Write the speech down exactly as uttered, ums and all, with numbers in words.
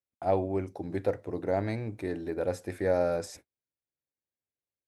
اول كمبيوتر بروجرامنج اللي درست فيها س-